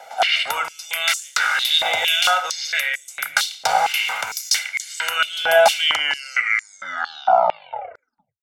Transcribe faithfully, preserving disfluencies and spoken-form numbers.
I wouldn't want to stay out of the way. You wouldn't let me in.